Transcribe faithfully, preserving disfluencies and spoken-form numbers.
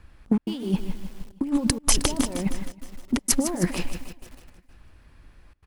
We, we will do it together. This work.